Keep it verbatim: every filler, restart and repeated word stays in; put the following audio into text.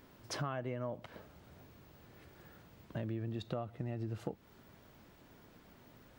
tidying up, maybe even just darkening the edge of the foot.